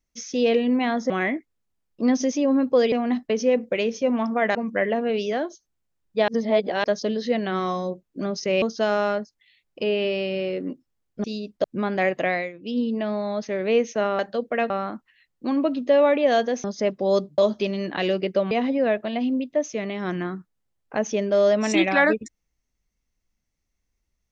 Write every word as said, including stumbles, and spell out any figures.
si él me hace tomar. Y no sé si vos me podrías dar una especie de precio más barato para comprar las bebidas. Ya, entonces ya está solucionado, no sé, cosas, eh, si to- mandar traer vino, cerveza, todo para acá. Un poquito de variedad, así, no sé, puedo- todos tienen algo que tomar. ¿Puedes ayudar con las invitaciones, Ana? Haciendo de Sí, manera claro, virtual.